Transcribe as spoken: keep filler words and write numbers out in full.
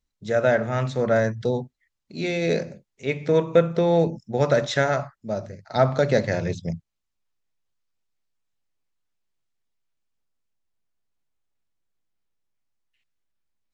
ज्यादा एडवांस हो रहा है, तो ये एक तौर पर तो बहुत अच्छा बात है। आपका क्या ख्याल है इसमें?